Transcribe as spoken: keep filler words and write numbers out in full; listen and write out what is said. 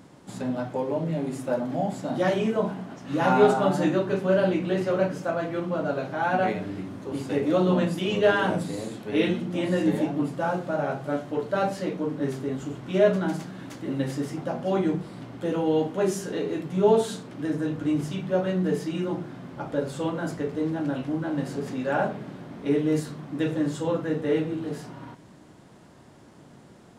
En la colonia Vista Hermosa. Ya ha ido. Ya ah. Dios concedió que fuera a la iglesia ahora que estaba yo en Guadalajara. Bendito y que Dios lo bendiga. Él tiene dificultad para transportarse con, este, en sus piernas, necesita apoyo. Pero pues eh, Dios desde el principio ha bendecido a personas que tengan alguna necesidad. Él es defensor de débiles,